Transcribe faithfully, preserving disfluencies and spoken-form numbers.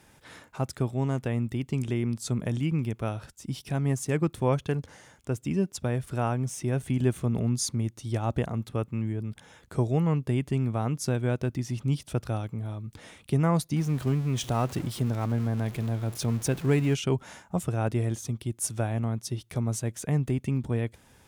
Hat Corona dein Datingleben zum Erliegen gebracht? Ich kann mir sehr gut vorstellen, dass diese zwei Fragen sehr viele von uns mit Ja beantworten würden. Corona und Dating waren zwei Wörter, die sich nicht vertragen haben. Genau aus diesen Gründen starte ich im Rahmen meiner Generation Z Radio Show auf Radio Helsinki zweiundneunzig Komma sechs ein Datingprojekt,